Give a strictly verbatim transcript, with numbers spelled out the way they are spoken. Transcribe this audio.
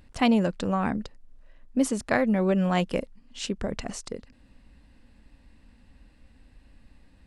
Tiny looked alarmed. Missus Gardner wouldn't like it, she protested.